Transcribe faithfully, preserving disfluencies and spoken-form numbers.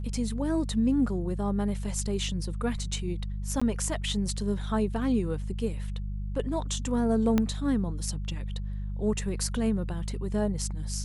It is well to mingle with our manifestations of gratitude some exceptions to the high value of the gift, but not to dwell a long time on the subject, or to exclaim about it with earnestness.